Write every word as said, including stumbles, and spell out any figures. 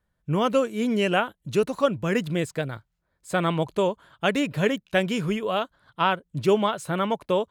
ᱱᱚᱶᱟ ᱫᱚ ᱤᱧ ᱧᱮᱞᱟᱜ ᱡᱚᱛᱚᱠᱷᱚᱱ ᱵᱟᱹᱲᱤᱡ ᱢᱮᱥ ᱠᱟᱱᱟ ᱾ ᱥᱟᱱᱟᱢ ᱚᱠᱛᱚ ᱟᱹᱰᱤ ᱜᱷᱟᱹᱲᱤᱡ ᱛᱟᱸᱜᱤ ᱦᱩᱭᱩᱜᱼᱟ ᱟᱨ ᱡᱚᱢᱟᱜ ᱥᱟᱱᱟᱢ ᱚᱠᱛᱚ